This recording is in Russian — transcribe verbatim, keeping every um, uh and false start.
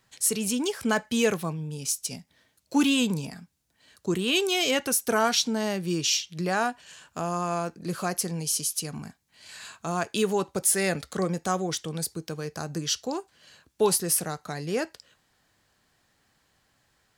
Среди них на первом месте курение. Курение – это страшная вещь для э, дыхательной системы. Э, и вот пациент, кроме того, что он испытывает одышку, после сорока лет